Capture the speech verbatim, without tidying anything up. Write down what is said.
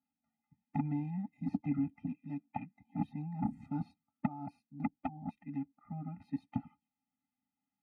The mayor is directly elected using a first-past-the-post electoral system.